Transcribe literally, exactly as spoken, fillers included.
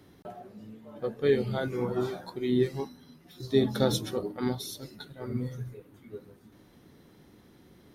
Papa Yohani wakuriyeho Fidel Castro amasakaramentu.